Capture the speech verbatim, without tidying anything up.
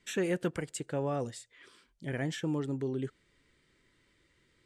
Раньше это практиковалось. Раньше можно было легко